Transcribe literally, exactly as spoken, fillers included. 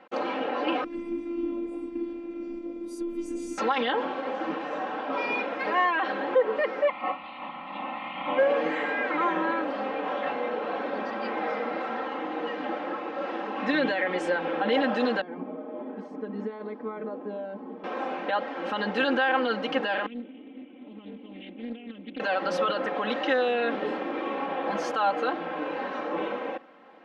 Slangen? Ah. Dunne darm is dat. Alleen een dunne darm. Dus dat is eigenlijk waar dat... Uh... Ja, van een dunne darm naar de dikke darm. Dikke darm, dat is waar dat de koliek uh, ontstaat. Hè.